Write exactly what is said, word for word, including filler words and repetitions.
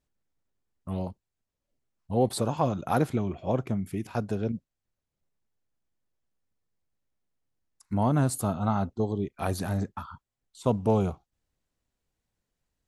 اه. هو بصراحة عارف، لو الحوار كان في ايد حد غير. ما هو انا يا اسطى، انا على الدغري عايز عايز صبايا.